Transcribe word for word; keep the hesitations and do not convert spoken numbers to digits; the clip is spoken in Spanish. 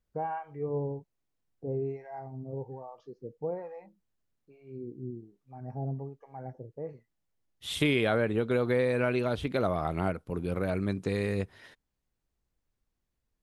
cambio, pedir a un nuevo jugador si se puede y, y manejar un poquito más la estrategia. Sí, a ver, yo creo que la liga sí que la va a ganar, porque realmente